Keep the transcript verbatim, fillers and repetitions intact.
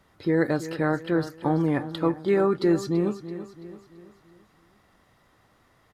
appear as characters only at Tokyo Disney.